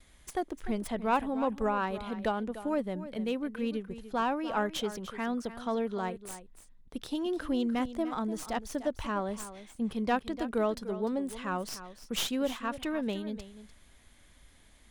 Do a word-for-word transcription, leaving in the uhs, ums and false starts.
that the prince had brought home a bride had gone before them, and they were greeted with flowery arches and crowns of colored lights. The king and queen met them on the steps of the palace and conducted the girl to the woman's house, where she would have to remain until